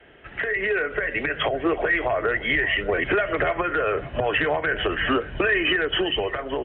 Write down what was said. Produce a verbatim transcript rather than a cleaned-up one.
这些人在里面从事非法的营业行为，让他们的某些方面损失，内线的处所当中。